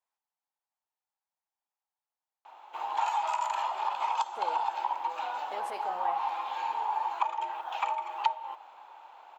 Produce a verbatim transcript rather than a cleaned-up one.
Sei. Eu sei como é.